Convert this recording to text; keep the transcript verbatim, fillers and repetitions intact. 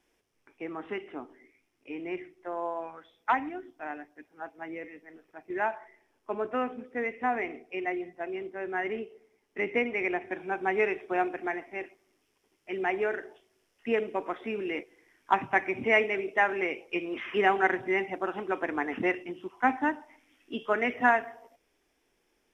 que hemos hecho en estos años para las personas mayores de nuestra ciudad. Como todos ustedes saben, el Ayuntamiento de Madrid pretende que las personas mayores puedan permanecer el mayor tiempo posible hasta que sea inevitable en ir a una residencia, por ejemplo, permanecer en sus casas, y con esas